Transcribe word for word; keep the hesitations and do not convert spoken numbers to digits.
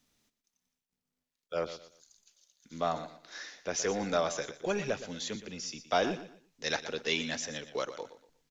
Vamos. La segunda va a ser, ¿cuál es la función principal de las proteínas en el cuerpo?